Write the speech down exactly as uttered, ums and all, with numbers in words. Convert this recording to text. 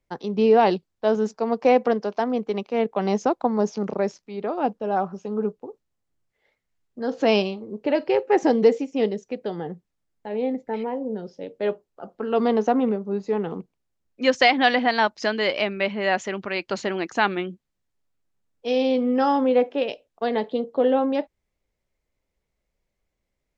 individual. Entonces, como que de pronto también tiene que ver con eso, como es un respiro a trabajos en grupo. No sé, creo que pues son decisiones que toman. ¿Está bien, está mal? No sé, pero a- por lo menos a mí me funcionó. Y ustedes no les dan la opción de, en vez de hacer un proyecto, hacer un examen. Eh, no, mira que, bueno, aquí en Colombia